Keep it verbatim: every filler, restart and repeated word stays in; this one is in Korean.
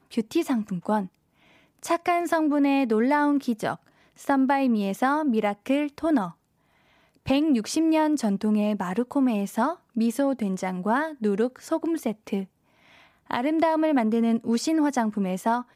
뷰티 상품권, 착한 성분의 놀라운 기적 썬바이미에서 미라클 토너, 백육십 년 전통의 마루코메에서 미소 된장과 누룩 소금 세트, 아름다움을 만드는 우신 화장품에서